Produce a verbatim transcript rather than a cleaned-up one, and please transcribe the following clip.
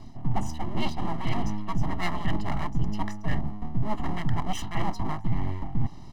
was für mich im Moment so eine Variante als die Texte nur von der K I schreiben zu lassen.